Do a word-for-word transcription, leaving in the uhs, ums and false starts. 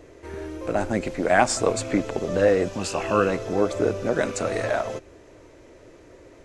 But I think if you ask those people today, was the heartache worth it, they're going to tell you yeah.